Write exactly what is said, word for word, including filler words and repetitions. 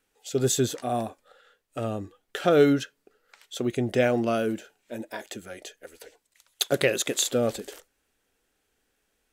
So this is our um, code, so we can download and activate everything. Okay, let's get started.